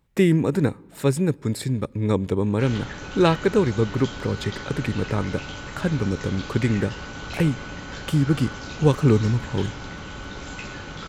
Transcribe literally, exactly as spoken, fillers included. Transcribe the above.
Team ꯑꯗꯨꯅ ꯐꯖꯅ ꯄꯨꯟꯁꯤꯟꯕ ꯉꯝꯗꯕ ꯃꯔꯝꯅ ꯂꯥꯛꯀꯗꯧꯔꯤꯕ ꯒ꯭ꯔꯨꯞ ꯄ꯭ꯔꯣꯖꯦꯛ ꯑꯗꯨꯒꯤ ꯃꯇꯥꯡꯗ ꯈꯟꯕ ꯃꯇꯝ ꯈꯨꯗꯤꯡꯗ ꯑꯩ ꯀꯤꯕꯒꯤ ꯋꯥꯈꯜꯂꯣꯟ ꯑꯃ ꯐꯥꯎꯏ꯫